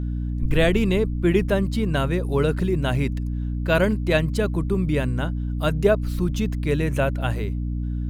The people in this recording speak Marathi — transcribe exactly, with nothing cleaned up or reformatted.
ग्रॅडीने पीडितांची नावे ओळखली नाहीत कारण त्यांच्या कुटुंबीयांना अद्याप सूचित केले जात आहे.